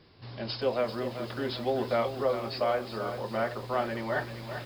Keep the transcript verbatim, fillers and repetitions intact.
and still have room for crucible without running the sides or, or back or front anywhere.